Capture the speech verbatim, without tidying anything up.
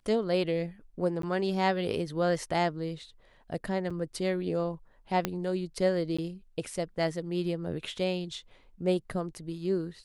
still later, when the money having it is well established, a kind of material having no utility except as a medium of exchange may come to be used.